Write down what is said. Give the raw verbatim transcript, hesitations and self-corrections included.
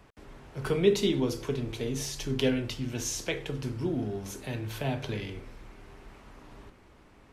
A committee was put in place to guarantee respect of the rules and fair play.